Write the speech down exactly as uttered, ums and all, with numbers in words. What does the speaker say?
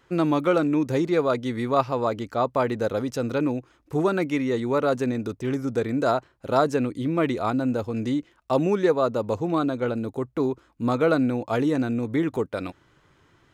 ತನ್ನ ಮಗಳನ್ನು ಧೈರ್ಯವಾಗಿ ವಿವಾಹವಾಗಿ ಕಾಪಾಡಿದ ರವಿಚಂದ್ರನು ಭುವನಗಿರಿಯ ಯುವರಾಜನೆಂದು ತಿಳಿದುದರಿಂದ ರಾಜನು ಇಮ್ಮಡಿ ಆನಂದ ಹೊಂದಿ ಅಮೂಲ್ಯವಾದ ಬಹುಮಾನಗಳನ್ನು ಕೊಟ್ಟು ಮಗಳನ್ನೂ ಅಳಿಯನನ್ನೂ ಬೀಳ್ಕೊಟ್ಟನು.